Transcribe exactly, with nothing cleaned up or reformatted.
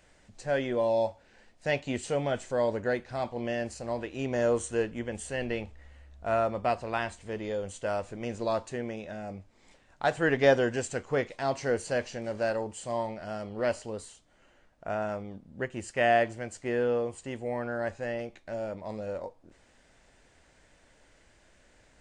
tell you all, thank you so much for all the great compliments and all the emails that you've been sending um, about the last video and stuff. It means a lot to me. Um, I threw together just a quick outro section of that old song, um, Restless. Um, Ricky Skaggs, Vince Gill, Steve Wariner, I think, um, on the